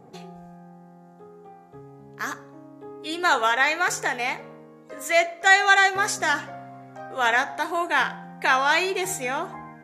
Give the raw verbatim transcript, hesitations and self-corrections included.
あ、今笑いましたね。絶対笑いました。笑った方が可愛いですよ。